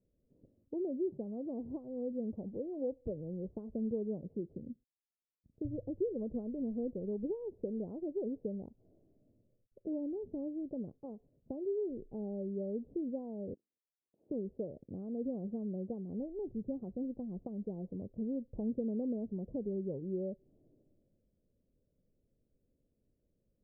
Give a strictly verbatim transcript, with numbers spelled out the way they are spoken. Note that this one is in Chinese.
我每次想到这种画面我会觉得很恐怖，因为我本人也发生过这种事情，就是哎，今天怎么突然变成喝酒的？我不是要闲聊，可是也是闲聊。我那时候是干嘛？哦，反正就是呃有一次在宿舍，然后那天晚上没干嘛，那那几天好像是刚好放假还是什么，可是同学们都没有什么特别的有约。